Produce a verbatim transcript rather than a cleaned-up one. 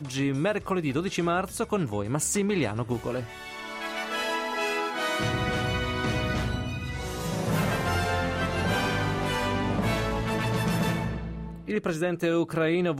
Oggi, mercoledì dodici marzo, con voi Massimiliano Gugole. Il presidente ucraino